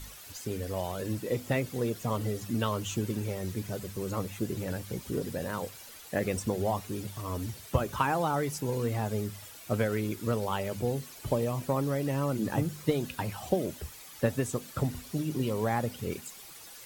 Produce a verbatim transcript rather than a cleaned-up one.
seen at all. And it, thankfully, it's on his non-shooting hand, because if it was on his shooting hand, I think he would have been out against Milwaukee. Um, but Kyle Lowry is slowly having a very reliable playoff run right now, and mm-hmm. I think, I hope that this completely eradicates